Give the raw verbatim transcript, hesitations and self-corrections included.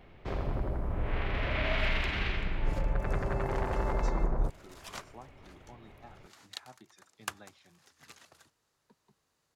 Timbuktu is likely the only arid inhabited inland.